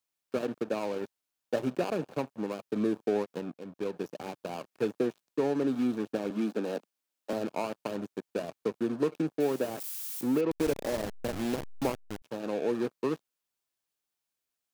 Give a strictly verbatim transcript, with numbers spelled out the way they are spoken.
striking for dollars, that he got uncomfortable enough to move forward and, and build this app out, because there's so many users now using it and are finding success. So if you're looking for that little bit of edge, that next marketing channel, or your first